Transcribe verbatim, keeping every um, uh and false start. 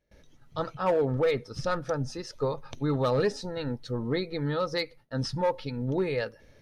On our way to San Francisco, we were listening to reggae music and smoking weed.